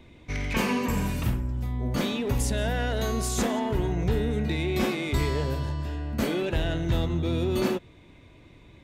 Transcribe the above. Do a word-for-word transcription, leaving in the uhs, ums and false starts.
We return sorrow wounded, but I number